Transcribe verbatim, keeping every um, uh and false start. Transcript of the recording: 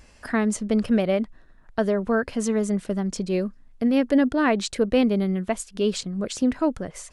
Crimes have been committed, other work has arisen for them to do, and they have been obliged to abandon an investigation which seemed hopeless.